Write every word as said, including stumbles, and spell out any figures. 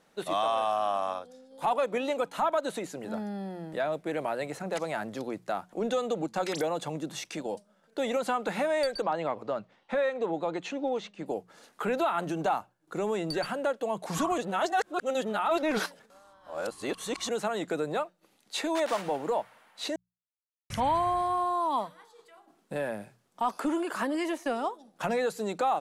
수 있다고 아... 했습니다. 과거에 밀린 걸 다 받을 수 있습니다. 음... 양육비를 만약에 상대방이 안 주고 있다. 운전도 못하게 면허 정지도 시키고 또 이런 사람도 해외여행도 많이 가거든. 해외여행도 못 가게 출국시키고 그래도 안 준다. 그러면 이제 한 달 동안 구속을 나시는 사람이 있거든요. 최후의 방법으로 신. 어. 네. 아 그런 게 가능해졌어요? 가능해졌으니까